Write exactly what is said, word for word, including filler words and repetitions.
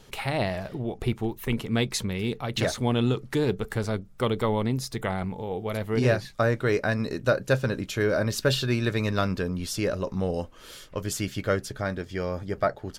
care what people think it makes me. I just yeah. want to look good because I've got to go on Instagram or whatever it yeah, is. Yeah, I agree. And that's definitely true. And especially living in London, you see it a lot more. Obviously, if you go to kind of your, your backwater